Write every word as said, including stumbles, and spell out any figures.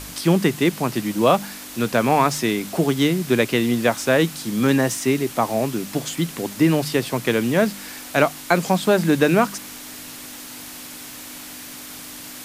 qui ont été pointés du doigt, notamment hein, ces courriers de l'Académie de Versailles qui menaçaient les parents de poursuites pour dénonciation calomnieuse. Alors, Anne-Françoise, le Danemark,